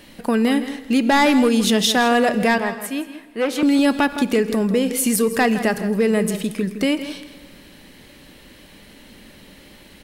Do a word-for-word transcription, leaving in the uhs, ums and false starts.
Connaît li bay Moïse Jean-Charles garanti régime li yon pas quitter le tomber si Zoka li ta trouvé la difficulté